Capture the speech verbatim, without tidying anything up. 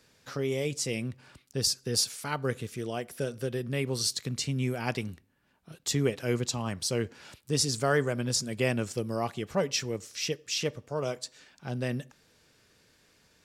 creating this this fabric, if you like, that, that enables us to continue adding to it over time. So this is very reminiscent, again, of the Meraki approach of ship, ship a product and then